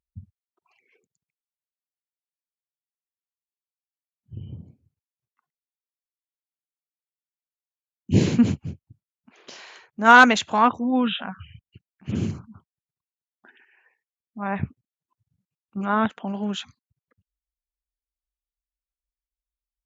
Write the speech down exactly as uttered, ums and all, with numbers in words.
Non, mais je prends un rouge. Ouais. Non, je prends le rouge.